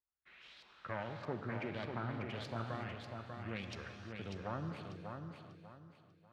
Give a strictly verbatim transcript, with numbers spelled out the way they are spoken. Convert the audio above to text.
Call code ranger dot com or just stop by. Ranger for the ones, the ones, the ones.